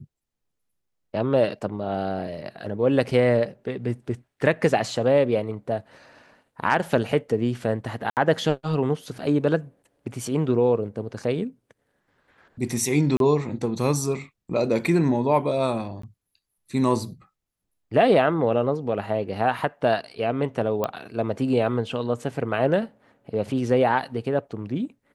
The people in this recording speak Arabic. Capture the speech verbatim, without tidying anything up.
يا عم طب ما انا بقول لك هي ب- بت- بتركز على الشباب، يعني انت عارفه الحته دي، فانت هتقعدك شهر ونص في اي بلد ب تسعين دولار، انت متخيل؟ ب تسعين دولار؟ انت بتهزر، لا ده اكيد الموضوع بقى فيه نصب. لا يا عم ولا نصب ولا حاجه، ها حتى يا عم انت لو لما تيجي يا عم ان شاء الله تسافر معانا، هيبقى فيه زي عقد كده بتمضيه،